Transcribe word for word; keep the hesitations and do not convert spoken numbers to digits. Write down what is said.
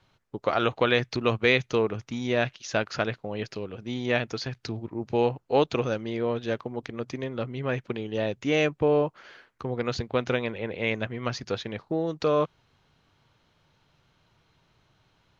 o cu- a los cuales tú los ves todos los días, quizás sales con ellos todos los días, entonces tus grupos, otros de amigos, ya como que no tienen la misma disponibilidad de tiempo, como que no se encuentran en, en en las mismas situaciones juntos.